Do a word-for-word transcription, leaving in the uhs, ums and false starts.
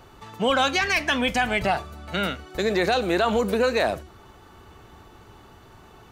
Mood हो गया ना एकदम मीठा मीठा। हम्म, लेकिन जेठालाल मेरा मूड बिगड़ गया।